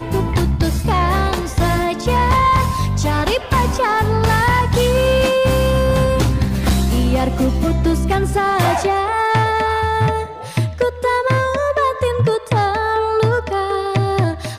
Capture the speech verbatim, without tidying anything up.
Putuskan saja cari pacar lagi, biar ku putuskan saja.